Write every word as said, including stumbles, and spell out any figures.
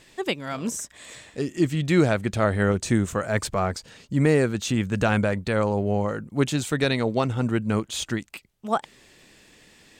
living rooms. If you do have Guitar Hero two for Xbox, you may have achieved the Dimebag Darrell Award, which is for getting a one hundred note streak. Well,